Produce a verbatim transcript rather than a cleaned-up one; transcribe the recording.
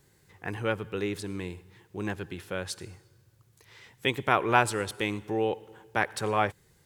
and whoever believes in me will never be thirsty. Think about Lazarus being brought back to life.